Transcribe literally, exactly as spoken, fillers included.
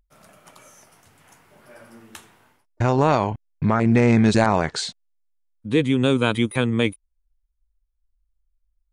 Hello, my name is Alex. Did you know that you can make